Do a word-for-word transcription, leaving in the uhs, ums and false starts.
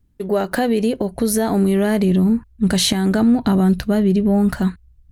Gwa kabiri okuza omu irwariro nkashangamu abantu babiri bonka.